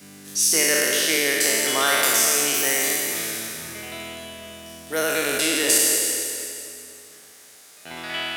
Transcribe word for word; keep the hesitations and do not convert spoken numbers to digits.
stand up and share and take the mic and say anything. Really gonna do this.